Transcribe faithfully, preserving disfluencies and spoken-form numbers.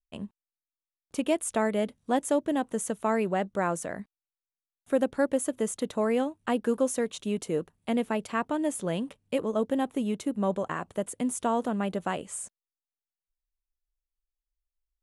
To get started, let's open up the Safari web browser. For the purpose of this tutorial, I Google searched YouTube, and if I tap on this link, it will open up the YouTube mobile app that's installed on my device.